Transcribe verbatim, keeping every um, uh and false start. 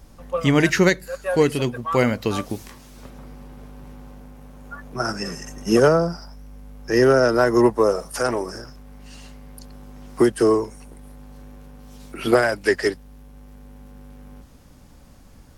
Има ли човек, който да го поеме този клуб? Ами, има, има една група фенове, които знаят дека